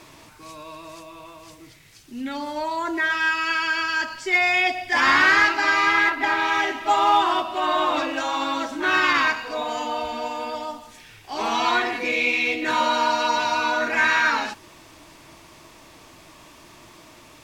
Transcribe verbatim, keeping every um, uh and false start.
Non accettava dal popolo smacco, ordinò